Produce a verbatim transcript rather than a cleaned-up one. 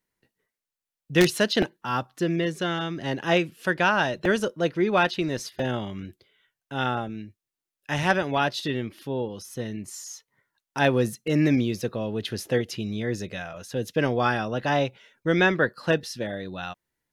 There's such an optimism, and I forgot there was a, like rewatching this film. Um, I haven't watched it in full since I was in the musical, which was thirteen years ago. So it's been a while. Like I remember clips very well.